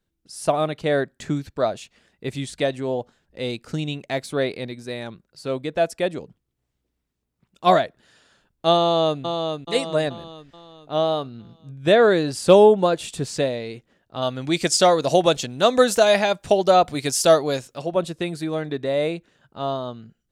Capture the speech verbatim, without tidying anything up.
Sonicare toothbrush if you schedule a cleaning, x-ray, and exam. So get that scheduled. All right. Um, um, Nate Landman. Um, there is so much to say. Um, and we could start with a whole bunch of numbers that I have pulled up. We could start with a whole bunch of things we learned today. Um,